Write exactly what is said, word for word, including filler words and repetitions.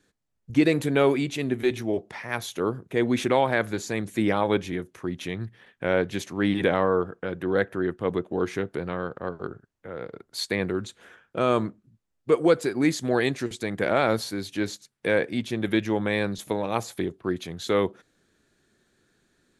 getting to know each individual pastor. Okay, we should all have the same theology of preaching. Uh, just read our uh, directory of public worship and our, our uh, standards. Um, but what's at least more interesting to us is just uh, each individual man's philosophy of preaching. So